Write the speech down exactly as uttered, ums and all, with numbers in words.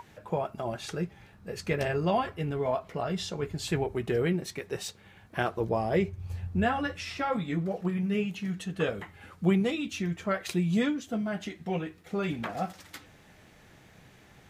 quite nicely. Let's get our light in the right place so we can see what we're doing. Let's get this out the way. Now let's show you what we need you to do. We need you to actually use the Magic Bullet cleaner